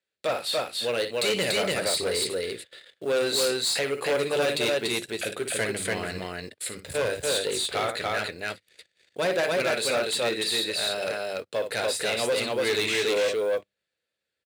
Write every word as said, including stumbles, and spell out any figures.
But, but what I what did, I have, did have up my sleeve was, was a recording that I did, did with, with a good friend, a good friend of mine from Perth, Steve, Steve Parker. Parker. Now, way back way when, back I decided when I decided to do this uh, podcast thing, I wasn't, I wasn't really, really sure, sure